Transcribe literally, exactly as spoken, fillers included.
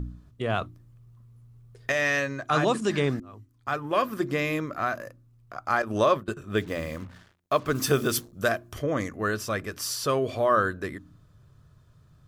Yeah. And I, I love the game, though. I love the game. I I loved the game up until this that point where it's like it's so hard that you're